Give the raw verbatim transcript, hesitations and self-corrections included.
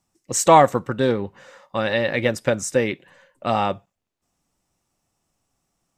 a star for Purdue uh, against Penn State. Uh,